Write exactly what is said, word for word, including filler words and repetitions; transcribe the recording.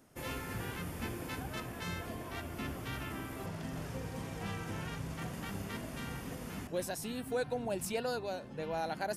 Pues así fue como el cielo de Guadalajara